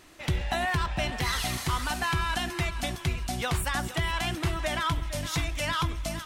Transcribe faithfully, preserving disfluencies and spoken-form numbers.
Up and down on my body, make me feel your size, daddy, move it on, shake it on.